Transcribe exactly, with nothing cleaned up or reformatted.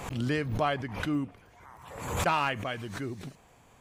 Live by the goop. Die by the goop.